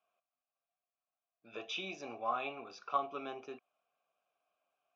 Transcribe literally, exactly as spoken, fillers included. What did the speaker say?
The cheese and wine was complimented